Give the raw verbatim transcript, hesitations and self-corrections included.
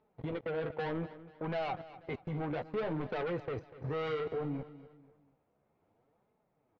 tiene que ver con una estimulación muchas veces de un